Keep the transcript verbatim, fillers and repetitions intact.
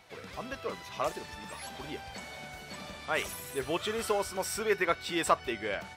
これさんベッドラルで払ってるんですかこれいいや。はい。で、墓地リソースの全てが消え去っていく。